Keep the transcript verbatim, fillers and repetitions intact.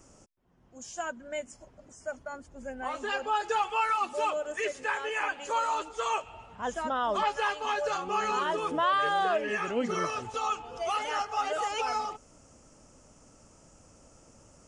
Uşad meç sırttan kuzenayın. Azerbaycan var olsun, istemeyen kör olsun. Asmaul. Azerbaycan var olsun, istemeyen kör olsun. Azerbaycan var olsun.